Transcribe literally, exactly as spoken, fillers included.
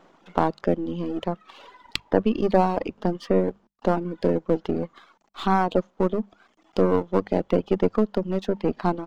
बात करनी है ईरा। तभी ईरा एकदम से टर्न होते हुए बोलती है, हाँ आरव बोलो। तो वो कहते हैं कि देखो तुमने जो देखा ना